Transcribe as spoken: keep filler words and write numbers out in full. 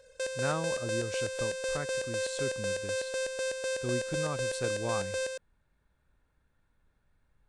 Now Alyosha felt practically certain of this, though he could not have said why.